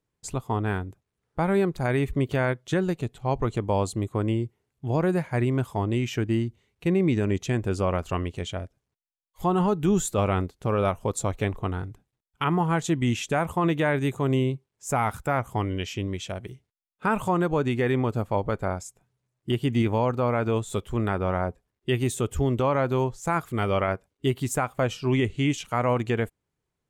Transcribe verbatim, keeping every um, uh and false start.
مثل خانه‌اند. برایم تعریف می‌کرد جلد کتاب را که باز می‌کنی وارد حریم خانه‌ای شدی که نمی‌دانی چه انتظارت را می‌کشد. خانه‌ها دوست دارند تو را در خود ساکن کنند، اما هرچه بیشتر خانه گردی کنی سخت‌تر خانه نشین می‌شوی. هر خانه با دیگری متفاوت است. یکی دیوار دارد و ستون ندارد، یکی ستون دارد و سقف ندارد، یکی سقفش روی هیچ قرار گرفت.